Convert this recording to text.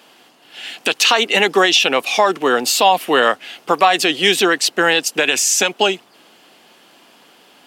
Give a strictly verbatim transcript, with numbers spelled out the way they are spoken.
The tight integration of hardware and software provides a user experience that is simply